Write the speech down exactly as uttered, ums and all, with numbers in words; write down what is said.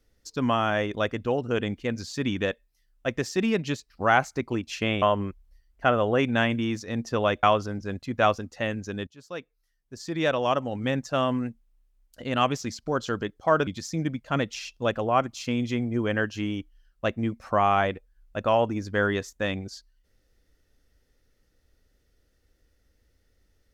to my like adulthood in Kansas City that like the city had just drastically changed from kind of the late nineties into like thousands and twenty tens. And it just like the city had a lot of momentum, and obviously sports are a big part of it. It just seemed to be kind of ch- like a lot of changing, new energy, like new pride, like all these various things.